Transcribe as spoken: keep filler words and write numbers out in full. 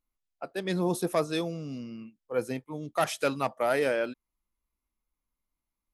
Até mesmo você fazer um, por exemplo, um castelo na praia,